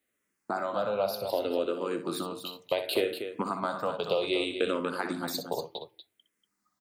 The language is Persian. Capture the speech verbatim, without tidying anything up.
برابر رسم خانواده‌های بزرگ، مکه محمد را به دایه‌ای به نام حلیم سپرد.